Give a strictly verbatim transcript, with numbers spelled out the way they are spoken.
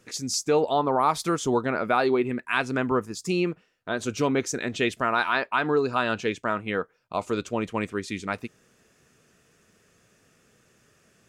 Mixon's still on the roster, so we're going to evaluate him as a member of this team. And so Joe Mixon and Chase Brown. I, I, I'm really high on Chase Brown here uh, for the twenty twenty-three season. I think